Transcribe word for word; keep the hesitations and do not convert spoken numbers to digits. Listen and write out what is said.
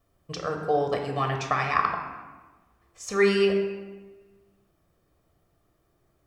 or goal that you want to try out. Three,